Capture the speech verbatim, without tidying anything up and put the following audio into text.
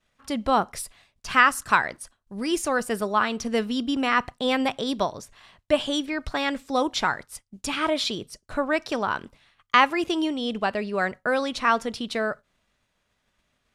books, task cards, resources aligned to the V B map and the ABLES, behavior plan flowcharts, data sheets, curriculum, everything you need, whether you are an early childhood teacher